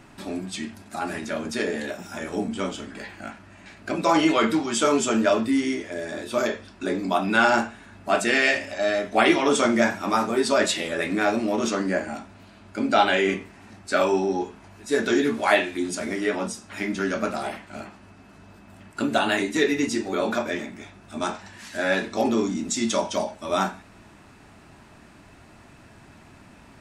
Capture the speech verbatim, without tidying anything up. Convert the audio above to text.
同絕，但係就即係係好唔相信嘅嚇。咁當然我亦都會相信有啲誒、呃、所謂靈魂啊，或者誒、呃、鬼我都信嘅，係嘛？嗰啲所謂邪靈啊，咁我都信嘅嚇。咁但係就即係對於啲怪力亂神嘅嘢，我興趣就不大嚇。咁但係即係呢啲節目又好吸引人嘅，係嘛？誒、呃、講到言之鑿鑿，係嘛？